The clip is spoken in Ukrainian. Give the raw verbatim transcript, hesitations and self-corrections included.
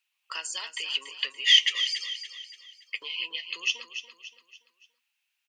Казати йому тобі щось. Княгиня тужна?